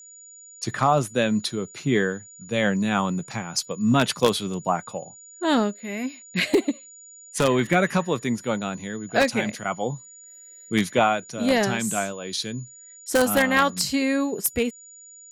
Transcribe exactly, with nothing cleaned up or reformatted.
to cause them to appear there now in the past, but much closer to the black hole. Oh, okay. So we've got a couple of things going on here. We've got okay. time travel. We've got uh, yes. time dilation. So is there um, now two space